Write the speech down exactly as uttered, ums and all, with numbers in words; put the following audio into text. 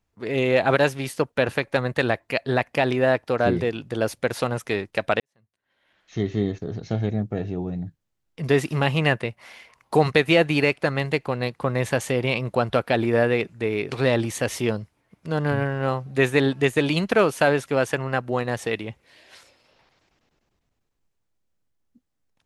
eh, habrás visto perfectamente la, ca- la calidad actoral Sí, del- de, las personas que, que aparecen. sí, sí, esa, esa serie me pareció buena. Entonces, imagínate, competía directamente con, e- con esa serie en cuanto a calidad de, de realización. No, no, no, no, no. Desde el, desde el intro sabes que va a ser una buena serie.